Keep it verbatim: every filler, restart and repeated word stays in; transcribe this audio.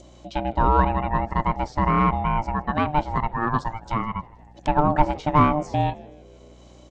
i genitori con i vari fratelli e sorelle, secondo me invece sarebbe una cosa del genere, perché comunque se ci pensi